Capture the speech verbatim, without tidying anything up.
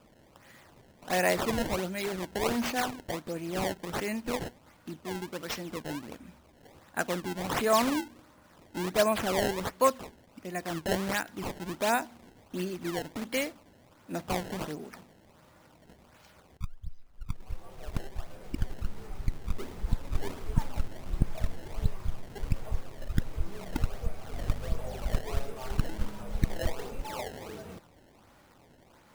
Agradecemos a los medios de prensa, autoridades presentes y público presente también. A continuación, invitamos a ver el spot de la campaña Disfrutá y Divertite, Nostalgia Segura.